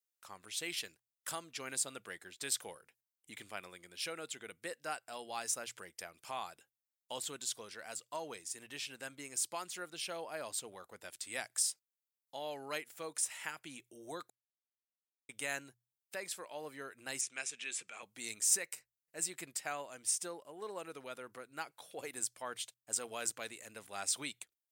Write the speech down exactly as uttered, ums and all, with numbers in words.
conversation. Come join us on the Breakers Discord. You can find a link in the show notes or go to bit.ly slash breakdownpod. Also a disclosure, as always, in addition to them being a sponsor of the show, I also work with F T X. All right, folks, happy work again. Thanks for all of your nice messages about being sick. As you can tell, I'm still a little under the weather, but not quite as parched as I was by the end of last week.